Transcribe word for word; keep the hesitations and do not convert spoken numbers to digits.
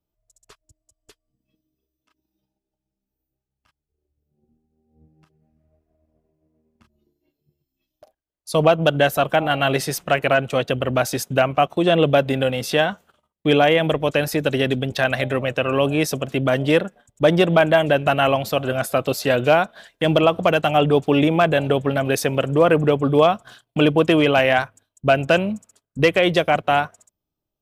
Sobat, berdasarkan analisis perakiraan cuaca berbasis dampak hujan lebat di Indonesia, wilayah yang berpotensi terjadi bencana hidrometeorologi seperti banjir, banjir bandang, dan tanah longsor dengan status siaga yang berlaku pada tanggal dua puluh lima dan dua puluh enam Desember dua ribu dua puluh dua meliputi wilayah Banten, D K I Jakarta,